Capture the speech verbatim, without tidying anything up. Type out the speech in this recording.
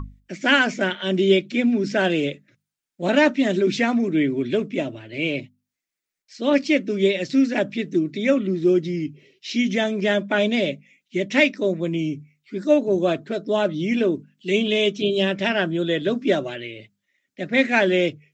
အစအစအန္တရာယ်ကင်းမှုစတဲ့ဝါဒပြန်လှုပ်ရှားမှုတွေကိုလုပ်ပြပါတယ်စောချစ်သူရဲ့အစုစပ်ဖြစ်သူတရုတ်လူဆိုးကြီးရှီဂျန်ဂျန်ပိုင်တဲ့ရထိုက်ကုမ္ပဏီရွှေကုတ်ကိုကထွက်သွားပြီလို့လိန်လေကျင်ညာထားတာမျိုးလည်းလုပ်ပြပါတယ်တစ်ဖက်ကလည်း